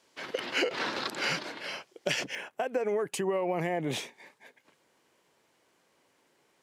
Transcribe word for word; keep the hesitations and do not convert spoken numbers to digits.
That doesn't work too well one-handed.